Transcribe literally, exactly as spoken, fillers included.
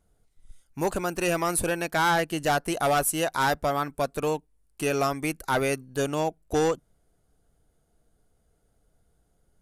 मुख्यमंत्री हेमंत सोरेन ने कहा है कि जाति आवासीय आय प्रमाण पत्रों के लंबित आवेदनों को